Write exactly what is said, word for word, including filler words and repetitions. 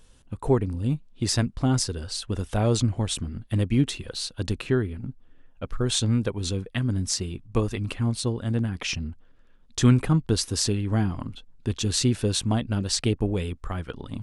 Accordingly, he sent Placidus with a thousand horsemen, and Ebutius, a decurion, a person that was of eminency both in counsel and in action, to encompass the city round, that Josephus might not escape away privately.